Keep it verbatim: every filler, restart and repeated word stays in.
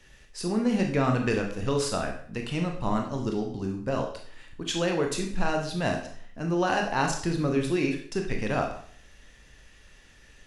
So when they had gone a bit up the hillside, they came upon a little blue belt, which lay where two paths met, and the lad asked his mother's leave to pick it up.